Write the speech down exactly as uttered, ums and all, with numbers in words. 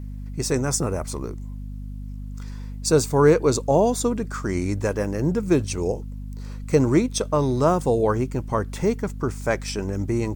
He's saying that's not absolute. He says, for it was also decreed that an individual can reach a level where he can partake of perfection and be in